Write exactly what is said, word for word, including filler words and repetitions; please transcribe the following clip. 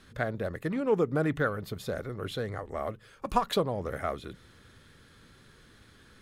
pandemic. And you know that many parents have said and are saying out loud, a pox on all their houses.